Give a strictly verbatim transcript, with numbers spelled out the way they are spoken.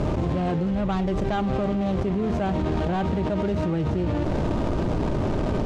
धुणं भांड्याचं काम करून यायचे, दिवसा रात्री कपडे शिवायचे.